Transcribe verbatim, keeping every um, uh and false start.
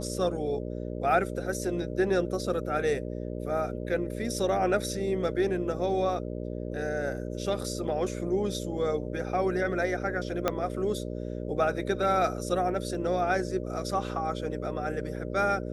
انتصر و... وعارف تحس ان الدنيا انتصرت عليه. فكان في صراع نفسي ما بين ان هو آه، شخص معهوش فلوس و- وبيحاول يعمل اي حاجة عشان يبقى معاه فلوس، وبعد كده صراع نفسي ان هو عايز يبقى صح عشان يبقى مع اللي بيحبها.